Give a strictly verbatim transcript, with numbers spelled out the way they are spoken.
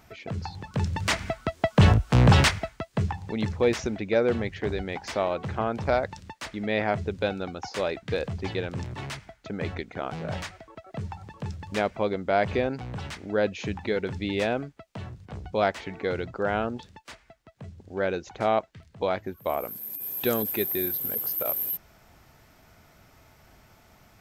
When you place them together, make sure they make solid contact. You may have to bend them a slight bit to get them to make good contact. Now plug them back in. Red should go to V M, black should go to ground. Red is top, black is bottom. Don't get these mixed up.